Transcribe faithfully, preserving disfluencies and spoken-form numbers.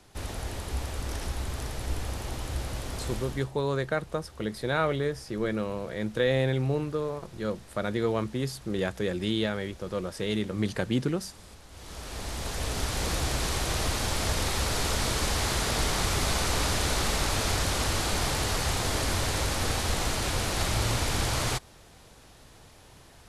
Su propio juego de cartas coleccionables y bueno, entré en el mundo, yo fanático de One Piece, me- ya estoy al día, me he visto toda la serie, los mil capítulos.